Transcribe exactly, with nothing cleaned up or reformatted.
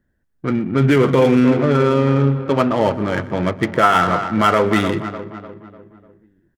มันมันอยู่ตรงเออตะวันออกหน่อยของแอฟริกาครับมาราวี